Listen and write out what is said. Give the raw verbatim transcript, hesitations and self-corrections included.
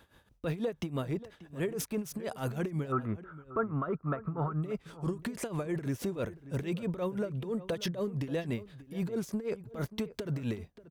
पहिल्या तिमाहीत रेडस्किन्सने आघाडी मिळवली, पण माईक मॅकमोहनने रुकीचा वाईड रिसिव्हर रेगी ब्राऊनला दोन टचडाऊन दिल्याने ईगल्सने प्रत्युत्तर दिले.